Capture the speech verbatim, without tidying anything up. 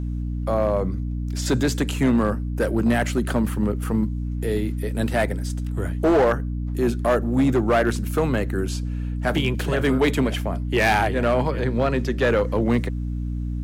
um, sadistic humor that would naturally come from a, from a, an antagonist? Right. Or is are we, the writers and filmmakers, having, having way too much fun? Yeah. You yeah, know, yeah. wanting to get a, a wink